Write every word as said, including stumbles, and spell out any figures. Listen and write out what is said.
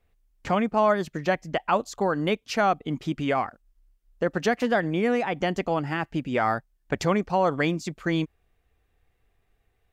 Tony Pollard is projected to outscore Nick Chubb in P P R. Their projections are nearly identical in half P P R, but Tony Pollard reigns supreme